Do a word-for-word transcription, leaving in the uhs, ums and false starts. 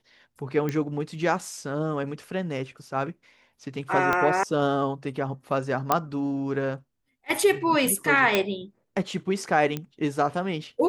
Porque é um jogo muito de ação, é muito frenético, sabe? Você tem que fazer Ah, poção, tem que ar- fazer armadura, é um tipo monte de coisa. Skyrim. É tipo Skyrim, exatamente. O